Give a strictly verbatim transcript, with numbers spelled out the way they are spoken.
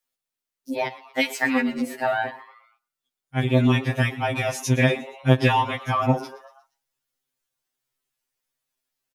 Yeah, thanks for having me, Scott. I'd again like to thank my guest today, Adele McDonald.